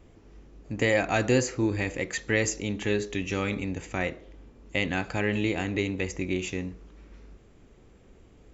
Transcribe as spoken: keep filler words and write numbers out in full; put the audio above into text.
there are others who have expressed interest to join in the fight and are currently under investigation